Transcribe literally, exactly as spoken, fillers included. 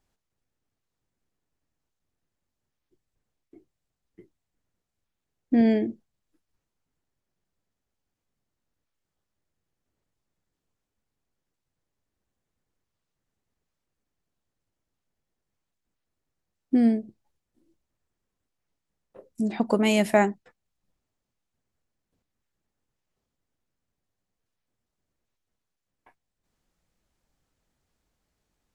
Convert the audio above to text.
امم. امم. الحكومية فعلا.